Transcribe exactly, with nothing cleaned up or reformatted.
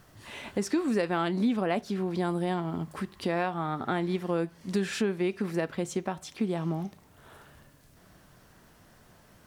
Est-ce que vous avez un livre là qui vous viendrait, un coup de cœur, un, un livre de chevet que vous appréciez particulièrement ?